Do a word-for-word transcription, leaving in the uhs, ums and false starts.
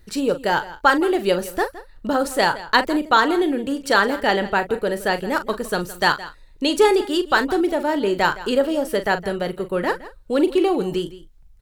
రాజు యొక్క పన్నుల వ్యవస్థ బహుశా అతని పాలన నుండి చాలా కాలం పాటు కొనసాగిన ఒక సంస్థ, నిజానికి పంతొమ్మిదవ లేదా ఇరవయ్యవ శతాబ్దం వరకు కూడా ఉనికిలో ఉంది.